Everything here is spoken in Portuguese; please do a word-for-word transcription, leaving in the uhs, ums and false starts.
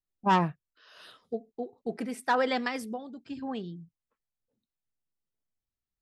Tá. O, o, o cristal ele é mais bom do que ruim.